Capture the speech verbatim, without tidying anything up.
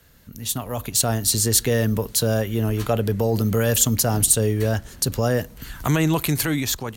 It's not rocket science, is this game, but uh, you know, you've got to be bold and brave sometimes to uh, to play it. I mean, looking through your squad,